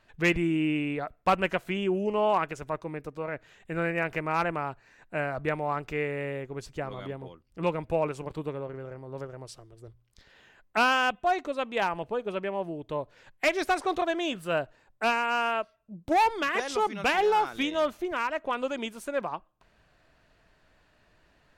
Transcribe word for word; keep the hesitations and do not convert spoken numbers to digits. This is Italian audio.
vedi Pat McAfee uno, anche se fa il commentatore e non è neanche male, ma eh, abbiamo anche, come si chiama? Logan abbiamo Paul. Logan Paul, soprattutto, che lo vedremo, lo vedremo a SummerSlam. Uh, poi cosa abbiamo? Poi cosa abbiamo avuto? A J Styles contro The Miz. Uh, buon match, bello, fino, bello al fino al finale, quando The Miz se ne va.